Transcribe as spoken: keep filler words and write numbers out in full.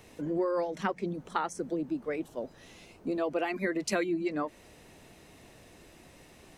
world. How can you possibly be grateful? You know, but I'm here to tell you, you know,